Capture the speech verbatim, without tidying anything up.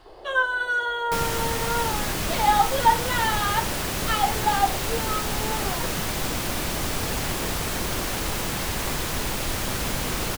เดี๋ยวเพื่อนรัก I love you